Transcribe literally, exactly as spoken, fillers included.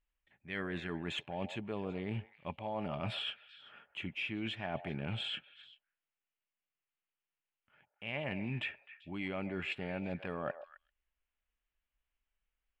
There is a responsibility upon us to choose happiness, and we understand that there are